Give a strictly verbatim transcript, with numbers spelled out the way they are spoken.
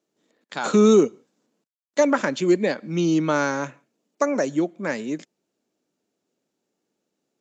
คือการประหารชีวิตเนี่ยมีมาตั้งแต่ยุคไหน